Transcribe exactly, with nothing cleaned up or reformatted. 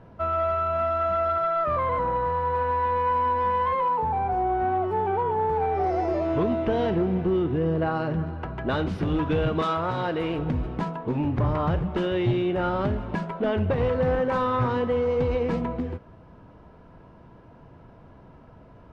தழும்புகளால் நான் சுகமானேன், உம் வார்த்தையினால் நான் பெலனானேன்.